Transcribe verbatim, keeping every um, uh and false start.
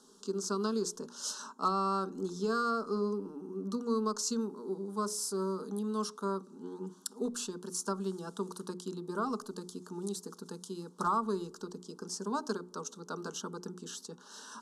националисты. Я думаю, Максим, у вас немножко общее представление о том, кто такие либералы, кто такие коммунисты, кто такие правые, кто такие консерваторы, потому что вы там дальше об этом пишете.